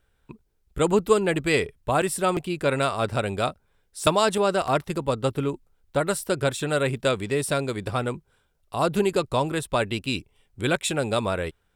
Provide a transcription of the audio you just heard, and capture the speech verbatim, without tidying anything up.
ప్రభుత్వం నడిపే పారిశ్రామికీకరణ ఆధారంగా సమాజవాద ఆర్థిక పద్ధతులు, తటస్థ, ఘర్షణ రహిత విదేశాంగ విధానం ఆధునిక కాంగ్రెస్ పార్టీకి విలక్షణంగా మారాయి.